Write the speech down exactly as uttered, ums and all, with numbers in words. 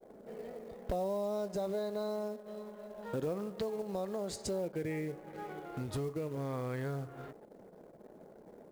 পাওয়া যাবে না। রন্তং মনশ্চক্রে যোগমায়া